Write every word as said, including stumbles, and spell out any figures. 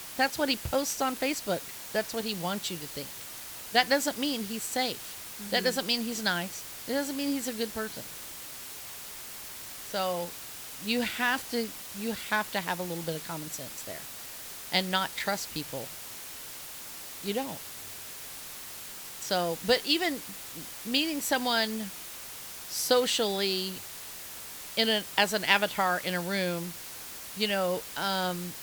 That's what he posts on Facebook. That's what he wants you to think. That doesn't mean he's safe. Mm-hmm. That doesn't mean he's nice. It doesn't mean he's a good person. So you have to you have to have a little bit of common sense there and not trust people. You don't. So, but even meeting someone socially in a, as an avatar in a room, you know, um,